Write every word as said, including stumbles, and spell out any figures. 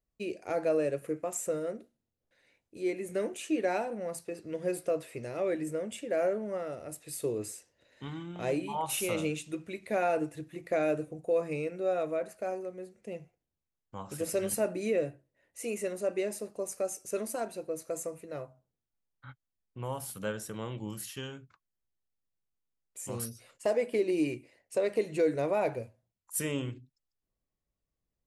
E a galera foi passando e eles não tiraram as pessoas. No resultado final, eles não tiraram a- as pessoas. Hum, Aí tinha nossa. gente duplicada, triplicada, concorrendo a vários cargos ao mesmo tempo. Nossa, Então isso você não daí. sabia. Sim, você não sabia a sua classificação. Você não sabe a sua classificação final. Nossa, deve ser uma angústia. Sim. Nossa. Sabe aquele. Sabe aquele de olho na vaga? Sim.